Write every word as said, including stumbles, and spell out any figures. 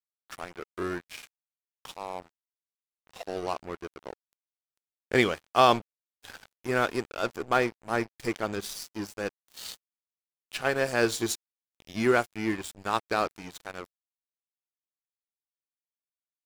trying to urge calm, a whole lot more difficult. Anyway, um, you know, my my take on this is that China has just year after year just knocked out these kind of